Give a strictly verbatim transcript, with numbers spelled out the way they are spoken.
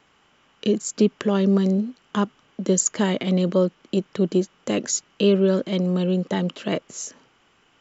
its deployment up the sky enabled IT to detect aerial and maritime threats